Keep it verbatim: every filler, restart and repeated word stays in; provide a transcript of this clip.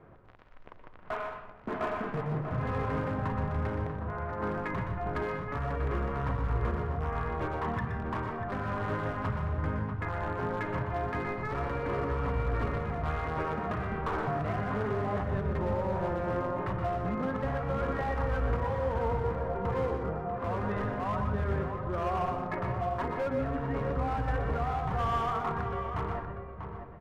Music on the